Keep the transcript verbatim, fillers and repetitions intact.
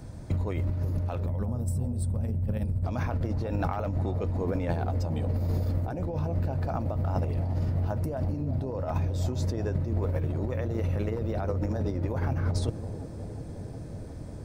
halka culimada saynisku ay kareen ama xaqiijin caalamku ka kooban yahay atamyo anigoo halka ka amba qaadaya hadii aan in door ah xusuusteyda dib u celiyo ugu celiyo xilliyadii caroonimadeedii waxaan xasuus